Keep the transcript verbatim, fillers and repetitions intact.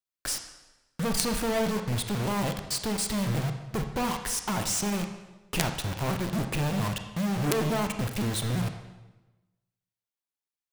The separated Mister White still standing. The box, I say. Captain Hardy, you cannot. You will not refuse me.